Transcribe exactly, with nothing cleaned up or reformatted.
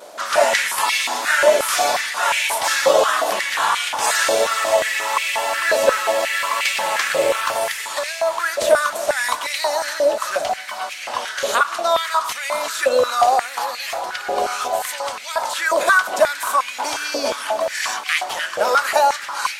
I'm gonna praise you, Lord, for what you have done for me. I cannot help